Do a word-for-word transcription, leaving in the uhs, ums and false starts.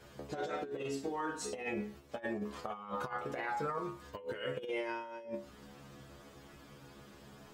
touch up the baseboards and and uh, caulk the bathroom. Okay. And